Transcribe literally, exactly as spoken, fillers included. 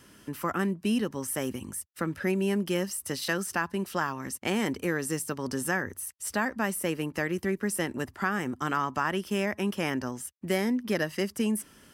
For unbeatable savings, from premium gifts to show-stopping flowers and irresistible desserts, start by saving thirty-three percent with Prime on all body care and candles. Then get a fifteen